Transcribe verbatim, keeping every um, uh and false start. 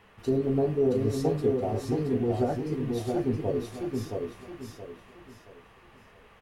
Being a member of the Centre Party was active in student politics.